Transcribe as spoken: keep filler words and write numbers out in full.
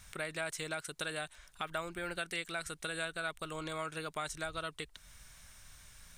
Price लगा छः लाख सत्तर हज़ार। आप डाउन पेमेंट करते हैं एक लाख सत्तर हज़ार का, आपका लोन अमाउंट रहेगा पाँच लाख और आप टेक